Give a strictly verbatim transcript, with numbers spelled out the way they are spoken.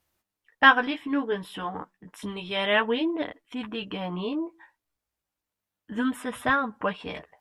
aɣlif n ugensu d tnegrawin tidiganin d umsasa n wakal